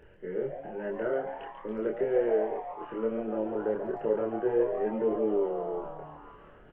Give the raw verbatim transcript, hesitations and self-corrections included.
என்னென்னா எங்களுக்கு சிலம்பம் நோம்புலேருந்து தொடர்ந்து எந்த ஒரு